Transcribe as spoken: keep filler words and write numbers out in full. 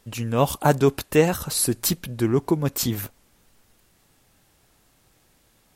du Nord adoptèrent ce type de locomotive.